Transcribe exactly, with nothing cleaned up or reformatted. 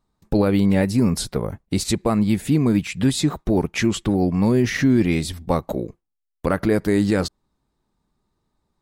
В половине одиннадцатого, и Степан Ефимович до сих пор чувствовал ноющую резь в боку. Проклятая язва